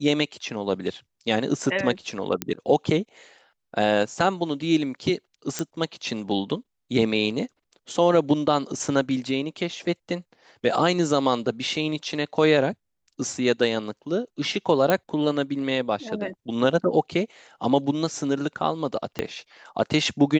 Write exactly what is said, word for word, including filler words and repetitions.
yemek için olabilir. Yani ısıtmak Evet. için olabilir. Okey. Ee, sen bunu diyelim ki ısıtmak için buldun yemeğini. Sonra bundan ısınabileceğini keşfettin ve aynı zamanda bir şeyin içine koyarak ısıya dayanıklı ışık olarak kullanabilmeye başladın. Evet. Bunlara da okey ama bununla sınırlı kalmadı ateş. Ateş bugün